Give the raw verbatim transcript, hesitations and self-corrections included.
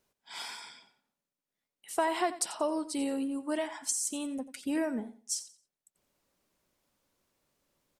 If I had told you, you wouldn't have seen the pyramids.